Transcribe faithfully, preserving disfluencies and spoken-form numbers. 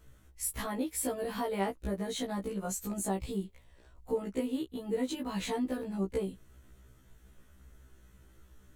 स्थानिक संग्रहालयात प्रदर्शनातील वस्तूंसाठी कोणतेही इंग्रजी भाषांतर नव्हते.